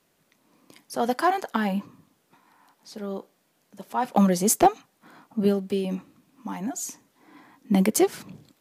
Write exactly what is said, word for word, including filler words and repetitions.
So the current I through the five ohm resistor will be minus, negative,